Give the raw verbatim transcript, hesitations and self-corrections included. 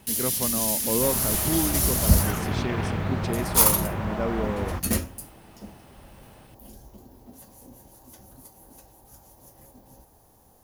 Micrófono o dos al público para que se lleve, se escuche eso en el audio.